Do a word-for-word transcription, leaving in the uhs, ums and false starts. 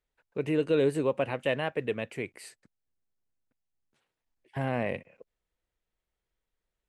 บางทีเราก็เลยรู้สึกว่าประทับใจหน้าเป็น The Matrix ใช่